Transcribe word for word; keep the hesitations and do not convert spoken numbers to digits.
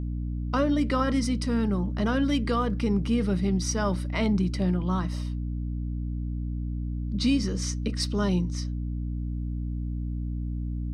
Only God is eternal, and only God can give of himself and eternal life. Jesus explains.